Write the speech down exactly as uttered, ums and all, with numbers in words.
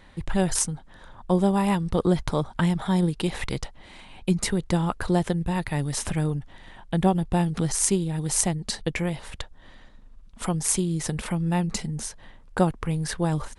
person. Although I am but little, I am highly gifted. Into a dark leathern bag I was thrown, and on a boundless sea I was sent adrift. From seas and from mountains God brings wealth